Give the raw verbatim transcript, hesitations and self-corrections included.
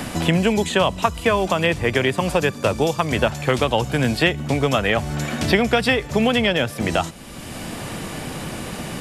김종국 씨와 파키아오 간의 대결이 성사됐다고 합니다. 결과가 어땠는지 궁금하네요. 지금까지 굿모닝 연예였습니다.